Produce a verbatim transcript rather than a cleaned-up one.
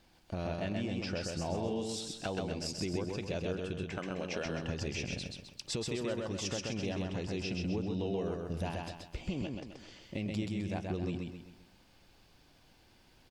uh, and the interest and all those elements, they work together to determine what your amortization is. So theoretically, stretching the amortization would lower that payment and give you that relief.